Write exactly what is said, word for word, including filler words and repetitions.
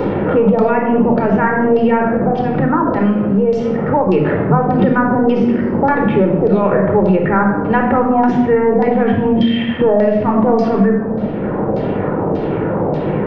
Kiedy działali i pokazali, jak ważnym tematem jest człowiek. Ważnym tematem jest wsparcie tego człowieka, natomiast najważniejsze są te osoby,